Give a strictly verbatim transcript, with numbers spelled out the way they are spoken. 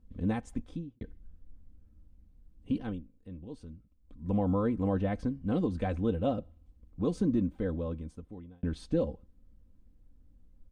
And that's the key here. He, I mean, and Wilson, Lamar Murray, Lamar Jackson, none of those guys lit it up. Wilson didn't fare well against the 49ers still.